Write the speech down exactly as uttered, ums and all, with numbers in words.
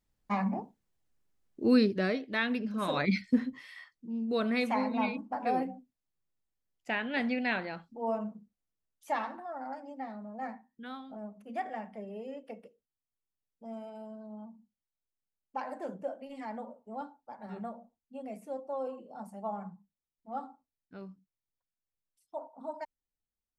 Sáng ấy. Ui đấy, đang định Thực hỏi sự buồn hay vui chán hay lắm bạn ơi. kiểu chán là như nào nhở? Buồn. Chán thôi, nó là như nào, nó là Nó ờ, thứ nhất là cái cái, cái ờ, bạn cứ tưởng tượng đi Hà Nội đúng không, bạn ở Hà ừ, Nội như ngày xưa tôi ở Sài Gòn đúng không. ừ, hôm, hôm